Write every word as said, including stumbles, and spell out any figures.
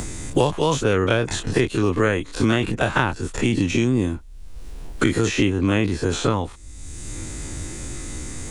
What was there about this particular break to make it the hat of Peter Junior? Because she had made it herself.